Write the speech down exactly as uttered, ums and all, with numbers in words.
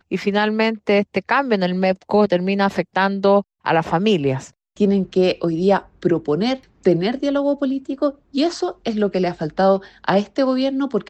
y finalmente este cambio en el MEPCO termina afectando a las familias. Tienen que hoy día proponer, tener diálogo político, y eso es lo que le ha faltado a este gobierno, porque